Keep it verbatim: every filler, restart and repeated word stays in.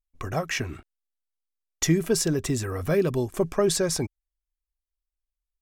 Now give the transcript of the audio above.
production. Two facilities are available for process and